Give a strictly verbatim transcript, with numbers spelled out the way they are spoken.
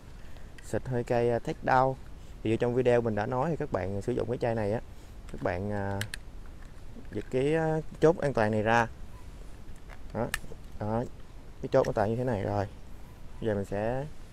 xịt hơi cay Takedown. Thì trong video mình đã nói thì các bạn sử dụng cái chai này á, các bạn giật cái chốt an toàn này ra. Đó, đó, cái chốt an toàn như thế này rồi. Bây giờ mình sẽ